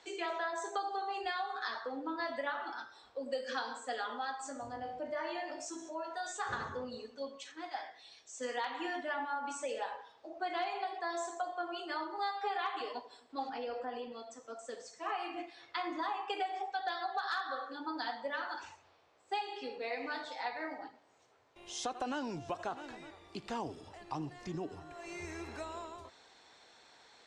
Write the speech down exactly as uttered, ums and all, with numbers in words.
Sikata sa pagpaminaw ang atong mga drama ug daghang salamat sa mga nagpadayon og suporta sa atong YouTube channel sa Radyo Drama Bisaya ug padayon lang ta sa pagpaminaw mga karadyo. Mong ayaw kalimot sa pag-subscribe and like kay daghan pa tang maabot nga mga drama. Thank you very much everyone. Sa tanang bakak, ikaw ang tinuod.